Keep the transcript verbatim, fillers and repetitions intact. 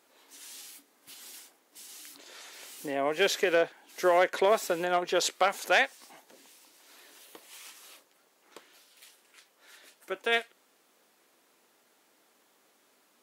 Now I'll just get a dry cloth and then I'll just buff that. But that